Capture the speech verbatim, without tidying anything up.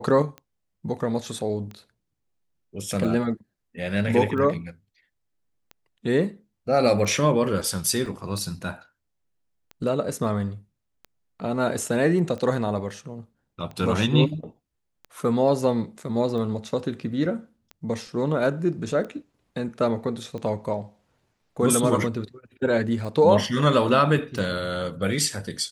بكرة بكرة ماتش صعود. بص انا أكلمك يعني انا كده كده بكرة. كده. إيه؟ لا لا، برشلونة بره سانسيرو خلاص انتهى. لا لا، اسمع مني. أنا السنة دي أنت هتراهن على برشلونة. طب تراهني. برشلونة في معظم في معظم الماتشات الكبيرة، برشلونة أدت بشكل أنت ما كنتش تتوقعه. كل بص مرة برش... كنت بتقول الفرقة دي هتقع. برشلونة لو لعبت آه، باريس هتكسب.